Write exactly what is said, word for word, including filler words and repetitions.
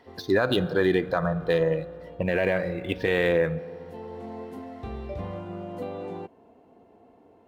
universidad y entré directamente en el área, hice